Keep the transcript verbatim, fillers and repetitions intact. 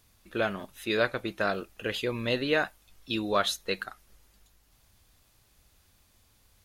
Altiplano, Ciudad Capital, Región Media y Huasteca.